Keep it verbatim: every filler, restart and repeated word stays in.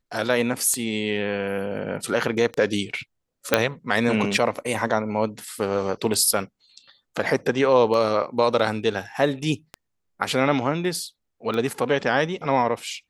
الاقي نفسي آه، في الاخر جايب تقدير، فاهم؟ مع اني ما كنتش امم. اعرف اي حاجه عن المواد في طول السنه. فالحته دي اه بق- بقدر اهندلها. هل دي عشان انا مهندس، ولا دي في طبيعتي عادي؟ انا ما اعرفش.